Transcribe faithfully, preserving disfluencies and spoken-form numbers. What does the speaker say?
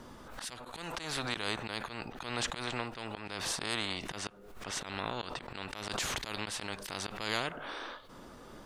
Só que quando tens o direito, não é? Quando, quando as coisas não estão como deve ser e estás a passar mal, ou tipo, não estás a desfrutar de uma cena que estás a pagar,